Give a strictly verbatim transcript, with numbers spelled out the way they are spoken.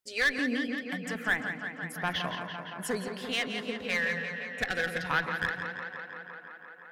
You're unique and different and special. And so you can't be compared to other photographers.